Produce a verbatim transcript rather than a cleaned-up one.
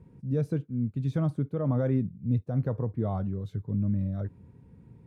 di essere, che ci sia una struttura magari mette anche a proprio agio, secondo me.